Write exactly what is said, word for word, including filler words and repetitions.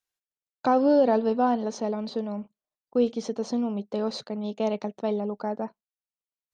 Ka võõral või vaenlasel on sõnum, kuigi seda sõnumit ei oska nii kergelt välja lugeda.